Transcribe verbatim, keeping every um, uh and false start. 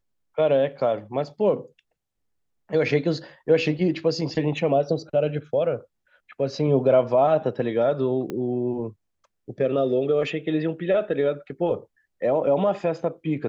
Cara, é caro. Mas, pô, eu achei que os, eu achei que, tipo assim, se a gente chamasse uns caras de fora, tipo assim, o Gravata, tá ligado? O, o, o Pernalonga, eu achei que eles iam pilhar, tá ligado? Porque, pô, é, é uma festa pica,